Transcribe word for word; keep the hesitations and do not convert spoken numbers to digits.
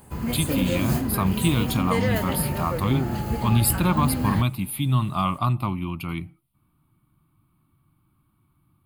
Ĉi tie, sam kiel ĉe la universitatoj, oni strebas por meti finon al antaŭjuĝoj.